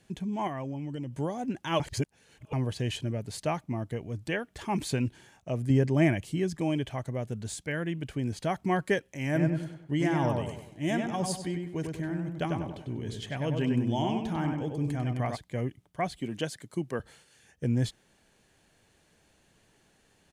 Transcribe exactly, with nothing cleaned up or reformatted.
tomorrow when we're going to broaden out the conversation about the stock market with Derek Thompson of The Atlantic. He is going to talk about the disparity between the stock market and, and reality. reality. And, and I'll speak with Karen McDonald, who is challenging longtime Oakland County prosecutor Jessica Cooper in this